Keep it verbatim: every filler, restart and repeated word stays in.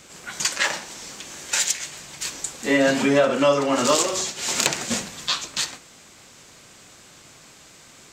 And we have another one of those.